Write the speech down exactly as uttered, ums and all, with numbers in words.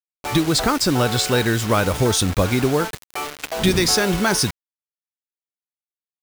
Do Wisconsin legislators ride a horse and buggy to work? Do they send messages